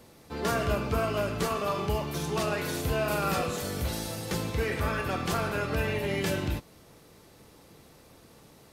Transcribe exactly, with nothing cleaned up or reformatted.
Where the belladonna looks like stars behind the Panamanian.